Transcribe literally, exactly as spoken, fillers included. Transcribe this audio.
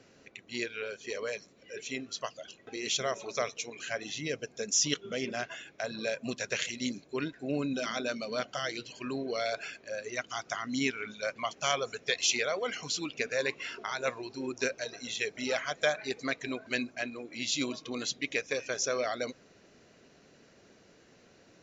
كبير في أوائل ألفين وسبعة عشر بإشراف وزارة الشؤون الخارجية بالتنسيق بين المتدخلين الكل، يكون على مواقع يدخلوا ويقع تعمير مطالب التأشيرة والحصول كذلك على الردود الإيجابية حتى يتمكنوا من أنه يجيوا لتونس بكثافة سواء على